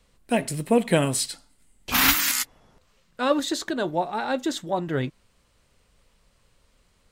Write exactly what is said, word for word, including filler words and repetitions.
Back to the podcast. I was just going to... I'm just wondering...